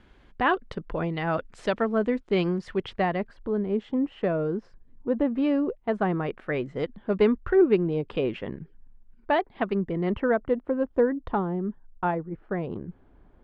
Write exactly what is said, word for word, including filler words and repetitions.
about to point out several other things which that explanation shows, with a view, as I might phrase it, of improving the occasion. But having been interrupted for the third time, I refrain.